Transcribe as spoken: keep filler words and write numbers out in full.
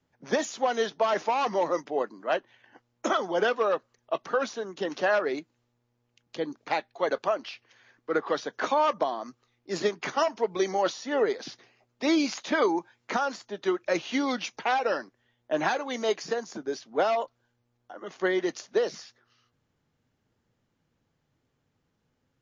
This one is by far more important, right? Whatever a person can carry can pack quite a punch. But, of course, a car bomb is incomparably more serious. These two constitute a huge pattern. And how do we make sense of this? Well, I'm afraid it's this.